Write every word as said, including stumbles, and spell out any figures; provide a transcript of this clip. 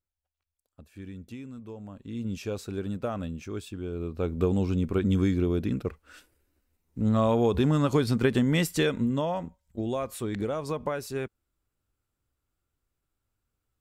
От Фиорентины дома. И ничья Салернитана. Ничего себе, так давно уже не, про... не выигрывает Интер. Вот. И мы находимся на третьем месте. Но у Лацио игра в запасе.